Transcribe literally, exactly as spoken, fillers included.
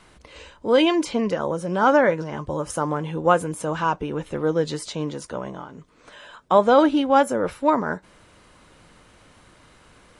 William Tyndale was another example of someone who wasn't so happy with the religious changes going on. Although he was a reformer,